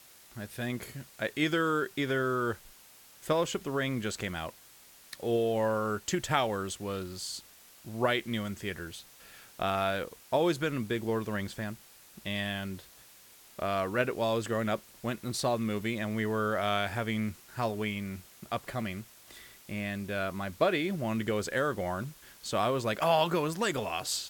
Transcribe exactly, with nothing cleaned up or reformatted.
I think I either either Fellowship of the Ring just came out, or Two Towers was right new in theaters. Uh, always been a big Lord of the Rings fan, and uh, read it while I was growing up. Went and saw the movie, and we were uh, having Halloween upcoming, and uh, my buddy wanted to go as Aragorn, so I was like, "Oh, I'll go as Legolas."